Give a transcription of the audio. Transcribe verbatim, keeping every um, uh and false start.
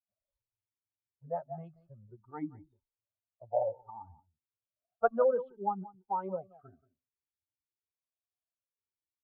And that makes him the greatest of all time. But notice one final truth.